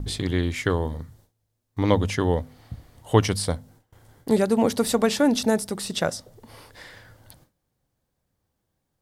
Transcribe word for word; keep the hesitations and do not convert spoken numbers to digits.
или еще много чего хочется? Ну, я думаю, что все большое начинается только сейчас.